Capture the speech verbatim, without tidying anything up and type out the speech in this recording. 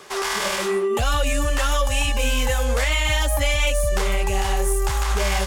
Yeah, you know, you know we be them real sex niggas. Yeah,